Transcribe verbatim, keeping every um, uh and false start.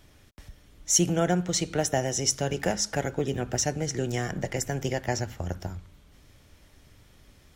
S'ignoren possibles dades històriques que recullin el passat més llunyà d'aquesta antiga casa forta.